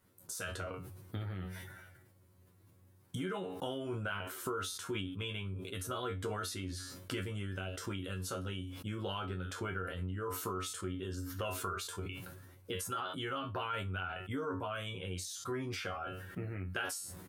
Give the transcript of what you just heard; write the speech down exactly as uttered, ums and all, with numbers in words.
sent out. Mm-hmm. You don't own that first tweet, meaning it's not like Dorsey's giving you that tweet and suddenly you log into Twitter and your first tweet is the first tweet. It's not, you're not buying that. You're buying a screenshot. Mm-hmm. That's